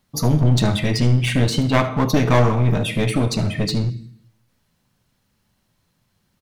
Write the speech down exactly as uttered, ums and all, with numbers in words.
总统奖学金是新加坡最高荣誉的学术奖学金。